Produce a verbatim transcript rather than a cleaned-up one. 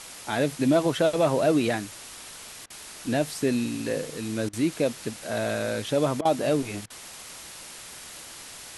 عارف دماغه شبهه قوي يعني، نفس ال- المزيكا بتبقى شبه بعض قوي يعني.